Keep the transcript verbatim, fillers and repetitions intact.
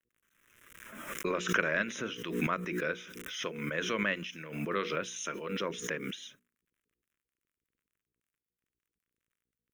Les creences dogmàtiques són més o menys nombroses segons els temps.